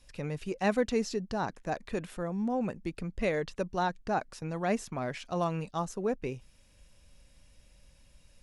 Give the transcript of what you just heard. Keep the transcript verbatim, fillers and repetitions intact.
him if he ever tasted duck that could for a moment be compared to the black ducks in the rice marsh along the Ossawippi.